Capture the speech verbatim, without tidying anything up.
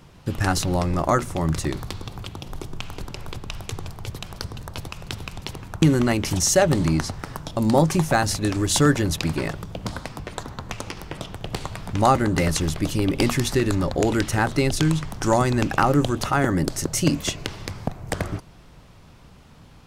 to pass along the art form to. In the nineteen seventies, a multifaceted resurgence began. Modern dancers became interested in the older tap dancers, drawing them out of retirement to teach.